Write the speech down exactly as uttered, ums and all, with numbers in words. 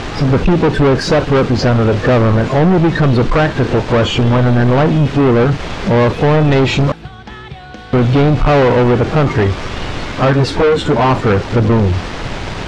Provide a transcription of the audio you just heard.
of the people to accept representative government only becomes a practical question when an enlightened ruler or a foreign nation would gain power over the country, are disposed to offer it the boon.